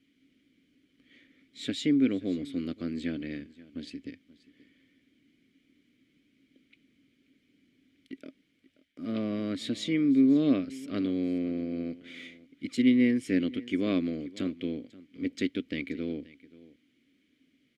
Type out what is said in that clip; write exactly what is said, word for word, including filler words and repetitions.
写真部の方もそんな感じやね、マジで。あ写真部はあのー、いち、にねん生の時はもうちゃんとめっちゃ行っとったんやけど、